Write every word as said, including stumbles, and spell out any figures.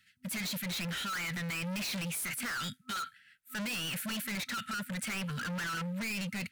potentially finishing higher than they initially set out. But for me, if we finish top half of the table and we're on a really good